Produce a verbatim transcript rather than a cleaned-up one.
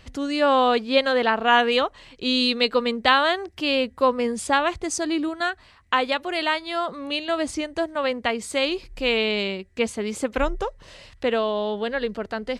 Estudio lleno de la radio y me comentaban que comenzaba este Sol y Luna allá por el año mil novecientos noventa y seis, que, que se dice pronto, pero bueno, lo importante es